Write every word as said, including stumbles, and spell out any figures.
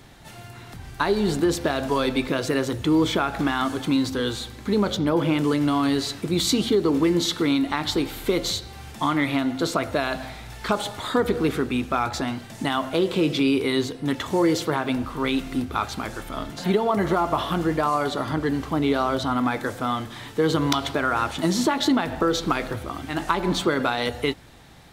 I use this bad boy because it has a dual shock mount, which means there's pretty much no handling noise. If you see here, the windscreen actually fits on your hand just like that. Cups perfectly for beatboxing. Now, A K G is notorious for having great beatbox microphones. You don't want to drop one hundred dollars or one hundred twenty dollars on a microphone. There's a much better option. And this is actually my first microphone, and I can swear by it. it